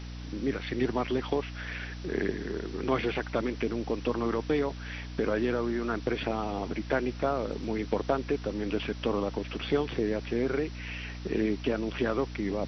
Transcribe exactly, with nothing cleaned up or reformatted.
mira, sin ir más lejos, eh, no es exactamente en un contorno europeo, pero ayer ha habido una empresa británica muy importante, también del sector de la construcción, C H R, eh, que ha anunciado que iba